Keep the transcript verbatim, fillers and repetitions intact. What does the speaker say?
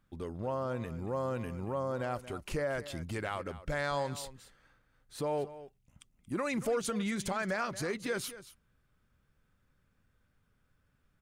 to run and run and run after catch and get out of bounds. So you don't even force them to use timeouts. They just